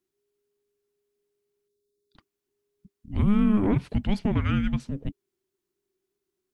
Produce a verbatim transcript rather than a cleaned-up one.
عارف كنت بسمع الأغاني دي بس ما كنت